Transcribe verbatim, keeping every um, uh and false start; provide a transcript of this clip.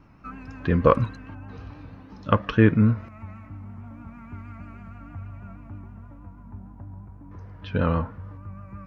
Den Button. Abtreten. Tja.